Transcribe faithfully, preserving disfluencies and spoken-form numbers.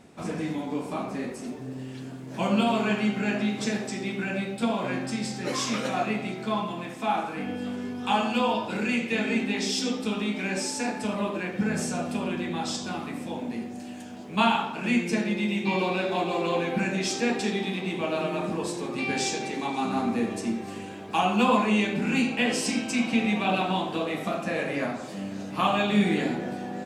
di mondo fateti. Onore di bredicetti di breditore, tiste cipa ridi comune fadri. Allo ride ride sciutto di gressetto rodre pressatore di mastani fondi. Ma rite di di bolole bolole predistecce di di di balara prosto di bescetti mamanandetti. Allori e pri e siti che di balamondo di fateria. Alleluia.